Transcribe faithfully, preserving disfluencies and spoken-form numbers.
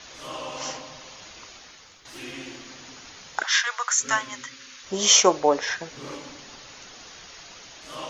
Ошибок станет еще больше.